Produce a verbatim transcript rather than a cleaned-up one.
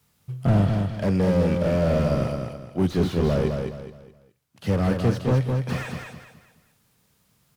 Uh, and then uh, we just were like, can our kids play?